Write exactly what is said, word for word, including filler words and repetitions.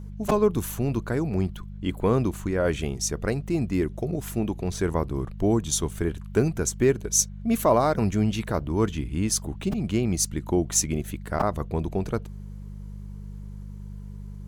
O valor do fundo caiu muito, e quando fui à agência para entender como o fundo conservador pôde sofrer tantas perdas, me falaram de um indicador de risco que ninguém me explicou o que significava quando contratei.